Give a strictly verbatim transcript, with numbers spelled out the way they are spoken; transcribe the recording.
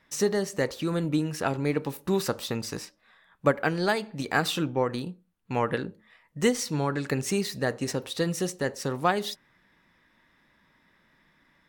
considers that human beings are made up of two substances. But unlike the astral body model, this model conceives that the substances that survives